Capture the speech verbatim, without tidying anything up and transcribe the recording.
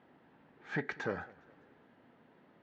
Victor.